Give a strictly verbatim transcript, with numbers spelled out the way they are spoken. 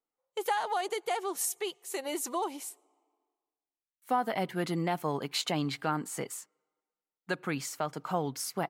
Is that why the devil speaks in his voice?" Father Edward and Neville exchanged glances. The priest felt a cold sweat